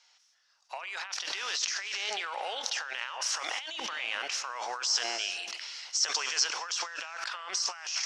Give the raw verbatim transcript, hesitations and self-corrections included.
All you have to do is trade in your old turnout from any brand for a horse in need. Simply visit horseware dot com slash